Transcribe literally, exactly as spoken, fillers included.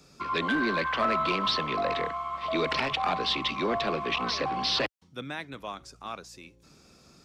The new electronic game simulator. You attach Odyssey to your television set in seconds. The Magnavox Odyssey